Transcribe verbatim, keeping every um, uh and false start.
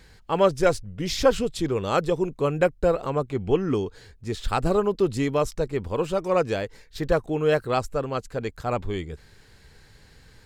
আমার জাস্ট বিশ্বাস হচ্ছিল না যখন কন্ডাক্টর আমাকে বলল যে সাধারণত যে বাসটাকে ভরসা করা যায় সেটা কোনও এক রাস্তার মাঝখানে খারাপ হয়ে গেছে!